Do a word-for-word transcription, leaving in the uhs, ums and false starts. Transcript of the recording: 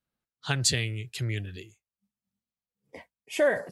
hunting community? Sure.